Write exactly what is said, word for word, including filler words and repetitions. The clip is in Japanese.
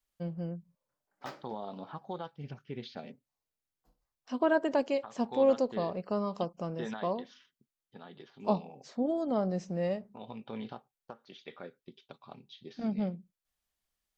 うんうん。あとは、あの、函館だけでしたね。函館だけ札函幌とか館行かなか行っったんでてすか？ないです。行ってないです。あ、もそうなんですね。う、もう本当にタタッチして帰ってきた感じですね。うんうん。